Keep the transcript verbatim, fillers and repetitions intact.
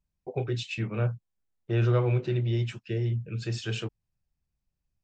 competitivo, né? E aí eu jogava muito N B A dois K, eu não sei se você já chegou.